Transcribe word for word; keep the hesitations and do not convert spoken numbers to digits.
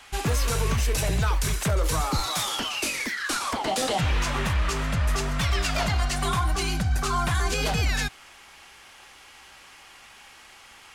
This revolution cannot be televised.